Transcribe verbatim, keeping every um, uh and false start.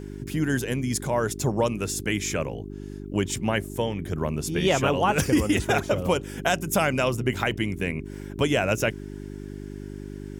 computers in these cars to run the space shuttle, which my phone could run the space yeah, shuttle. Yeah, my watch could run the yeah, space shuttle. But at the time, that was the big hyping thing. But yeah, that's like